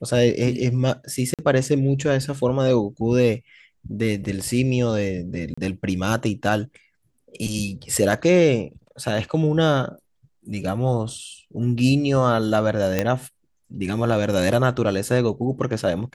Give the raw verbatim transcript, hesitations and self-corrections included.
O sea, es, es más, sí se parece mucho a esa forma de Goku de, de- del simio, de- de- del primate y tal. ¿Y será que, o sea, es como una, digamos, un guiño a la verdadera, f- digamos, la verdadera naturaleza de Goku? Porque sabemos